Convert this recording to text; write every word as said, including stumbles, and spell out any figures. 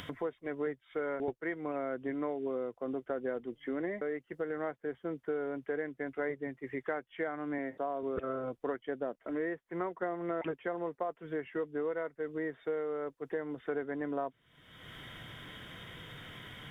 Am fost nevoiți să oprim din nou conducta de aducțiune. Echipele noastre sunt în teren pentru a identifica ce anume s-a procedat. Noi estimăm că în cel mult patruzeci și opt de ore ar trebui să putem să revenim la